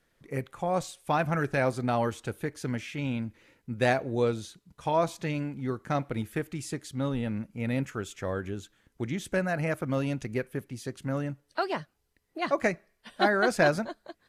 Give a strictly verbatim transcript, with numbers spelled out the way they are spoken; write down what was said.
It costs five hundred thousand dollars to fix a machine that was costing your company fifty-six million dollars in interest charges. Would you spend that half a million to get fifty-six million dollars? Oh, yeah. Yeah. Okay. I R S hasn't.